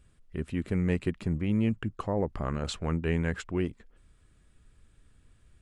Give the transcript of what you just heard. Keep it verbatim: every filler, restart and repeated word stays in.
if you can make it convenient to call upon us one day next week.